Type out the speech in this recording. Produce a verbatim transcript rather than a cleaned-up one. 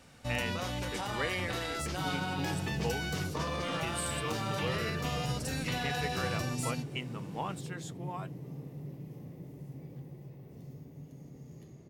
And the gray area between who's the both is so blurred. You can't figure it out. But in the Monster Squad,